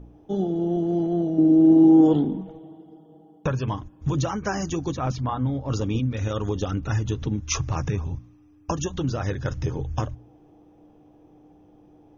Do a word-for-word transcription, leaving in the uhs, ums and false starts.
तर्जुमा, वो जानता है जो कुछ आसमानों और जमीन में है, और वो जानता है जो तुम छुपाते हो और जो तुम जाहिर करते हो, और